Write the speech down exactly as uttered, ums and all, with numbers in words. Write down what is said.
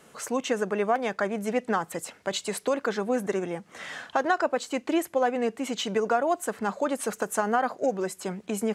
случая заболевания ковид девятнадцать. Почти столько же выздоровели. Однако почти три с половиной тысячи белгородцев находятся в стационарах области. Из них